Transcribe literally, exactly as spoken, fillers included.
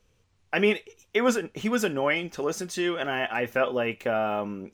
I mean, it was he was annoying to listen to, and I, I felt like um,